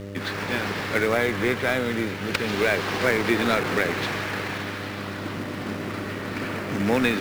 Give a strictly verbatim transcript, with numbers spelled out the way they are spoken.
Otherwise, daytime it is looking bright, but it is not bright. The moon is